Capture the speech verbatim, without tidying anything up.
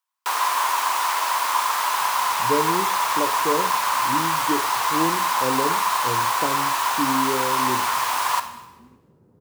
Dennis Fletcher, Lee Geck Hoon Ellen, and Tan Swie Hian.